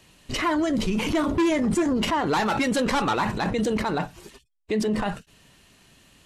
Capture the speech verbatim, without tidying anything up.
看问题要辩证看，来嘛，辩证看嘛，来来辩证看，来辩证看。